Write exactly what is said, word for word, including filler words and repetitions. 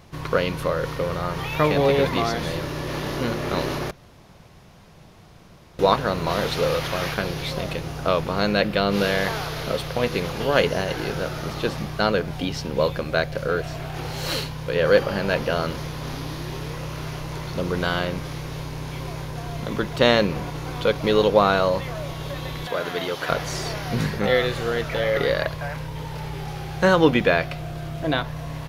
brain fart going on. Probably Can't think of a decent name. Hmm, oh. Water on Mars, though, that's why I'm kind of just thinking. Oh, behind that gun there, I was pointing right at you. That was just not a decent welcome back to Earth. But yeah, right behind that gun. Number nine. Number ten. Took me a little while. That's why the video cuts. There it is right there. Yeah. And we'll be back. For now.